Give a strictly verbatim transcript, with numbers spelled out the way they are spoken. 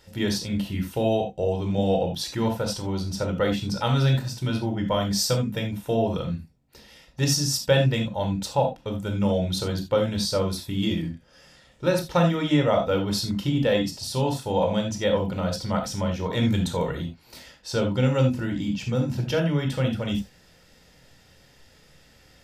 V U S in Q four or the more obscure festivals and celebrations, Amazon customers will be buying something for them. This is spending on top of the norm, so it's bonus sales for you. Let's plan your year out though with some key dates to source for and when to get organised to maximise your inventory. So we're going to run through each month. For January twenty twenty,